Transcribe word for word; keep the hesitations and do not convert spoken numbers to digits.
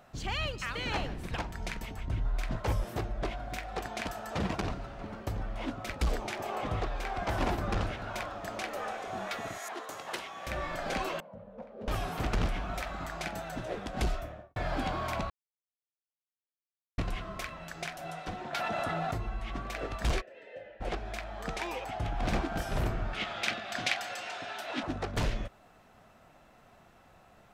Change things!